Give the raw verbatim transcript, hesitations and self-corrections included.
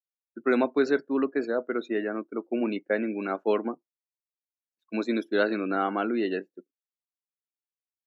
El problema puede ser tú lo que sea, pero si ella no te lo comunica de ninguna forma, es como si no estuviera haciendo nada malo y ella,